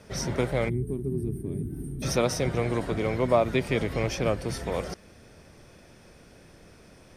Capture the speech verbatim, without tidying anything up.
Se perché non importa cosa fai, ci sarà sempre un gruppo di Longobardi che riconoscerà il tuo sforzo.